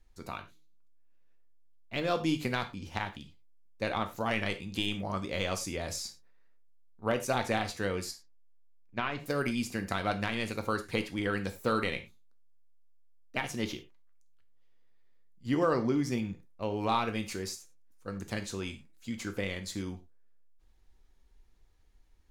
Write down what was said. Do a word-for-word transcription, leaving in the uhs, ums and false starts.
the time. M L B cannot be happy that on Friday night in Game One of the A L C S, Red Sox Astros, nine thirty Eastern time, about nine minutes at the first pitch, we are in the third inning. That's an issue. You are losing a lot of interest from potentially future fans who